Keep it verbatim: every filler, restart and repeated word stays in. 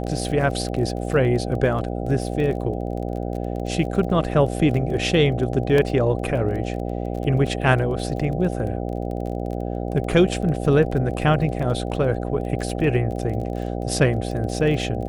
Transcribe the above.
Dostoevsky's phrase about this vehicle. She could not help feeling ashamed of the dirty old carriage in which Anna was sitting with her. The coachman Philip and the counting-house clerk were experiencing the same sensation.